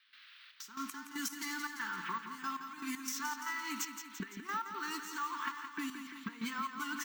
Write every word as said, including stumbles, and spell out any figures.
Sometimes you stand out from your inside. They all look so happy, they all look